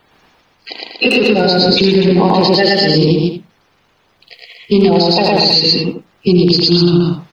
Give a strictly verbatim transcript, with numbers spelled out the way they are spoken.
It was the freedom of his destiny. He knows everything he needs to know.